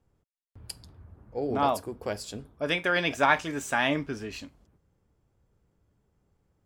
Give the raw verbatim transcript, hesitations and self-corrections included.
Oh, no. That's a good question. I think they're in exactly the same position.